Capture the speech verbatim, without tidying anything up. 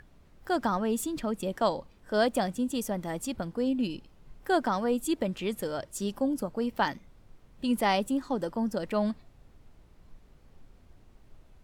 各岗位薪酬结构和奖金计算的基本规律、各岗位基本职责及工作规范，并在今后的工作中